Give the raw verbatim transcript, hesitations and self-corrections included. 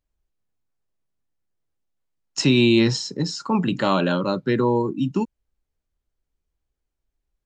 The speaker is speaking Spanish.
Sí, es, es complicado, la verdad, pero ¿y tú?